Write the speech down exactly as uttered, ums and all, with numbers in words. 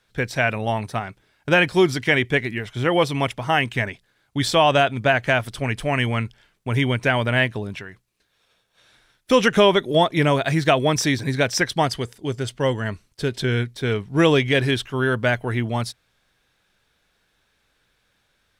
Pitt's had in a long time. And that includes the Kenny Pickett years because there wasn't much behind Kenny. We saw that in the back half of twenty twenty when, when he went down with an ankle injury. Phil Jurkovec, you know, he's got one season. He's got six months with, with this program to, to, to really get his career back where he wants.